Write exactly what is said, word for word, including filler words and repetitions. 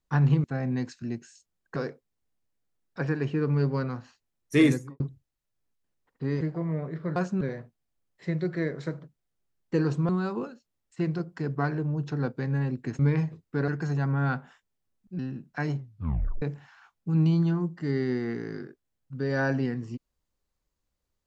Anime está en Netflix. Que has elegido muy buenos. Sí, El de sí, Sí, sí, como, híjole, más de- siento que, o sea, de los más nuevos, siento que vale mucho la pena el que me, pero el que se llama, l- ay, un niño que ve aliens y